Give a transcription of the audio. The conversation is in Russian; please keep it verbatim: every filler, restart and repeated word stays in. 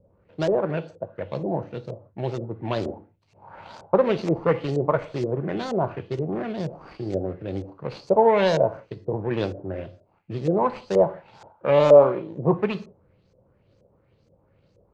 Наверное, это так. Я подумал, что это может быть мое. Потом начались всякие непростые времена, наши перемены, смена экономического строя, турбулентные девяностые. Вопреки